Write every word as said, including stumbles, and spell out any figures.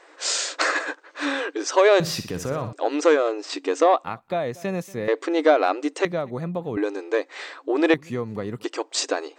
서현 씨께서요. 엄서현 씨께서 아까 에스엔에스에 푸니가 람디 태그하고 햄버거 올렸는데 오늘의 귀여움과 이렇게 겹치다니